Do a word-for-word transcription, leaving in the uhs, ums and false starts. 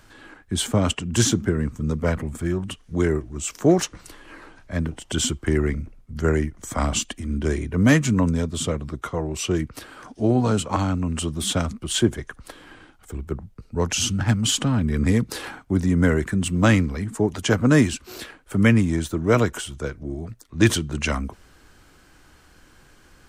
is fast disappearing from the battlefield where it was fought, and it's disappearing very fast indeed. Imagine on the other side of the Coral Sea all those islands of the South Pacific. I feel a bit Rodgers and Hammerstein in here, with the Americans mainly fought the Japanese. For many years the relics of that war littered the jungle.